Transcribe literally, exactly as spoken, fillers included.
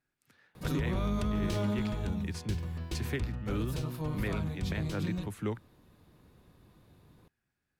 Og det er jo øh, i virkeligheden et sådan et tilfældigt møde mellem en mand, der er lidt på flugt